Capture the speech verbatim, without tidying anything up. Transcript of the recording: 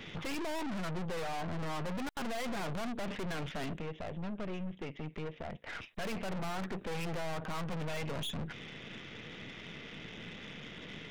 Cīmām video un webināru veidā gan par finansējumu piesaisti, gan par investīciju piesaisti, arī par mārketinga kampaņu veidošanu.